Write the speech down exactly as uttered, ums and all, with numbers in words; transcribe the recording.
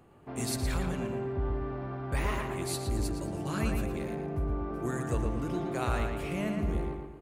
is coming back, is, is alive again, where the little guy can win.